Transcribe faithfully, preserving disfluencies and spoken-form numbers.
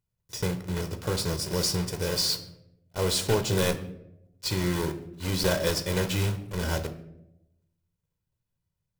think, you know, the person that's listening to this, I was fortunate to use that as energy, and I had to